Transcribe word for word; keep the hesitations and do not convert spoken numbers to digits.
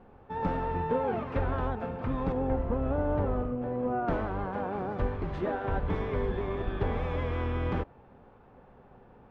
Berikan ku peluang jadi